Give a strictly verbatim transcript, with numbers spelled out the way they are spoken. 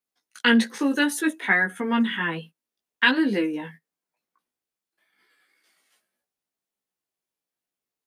and clothe us with power from on high. Alleluia.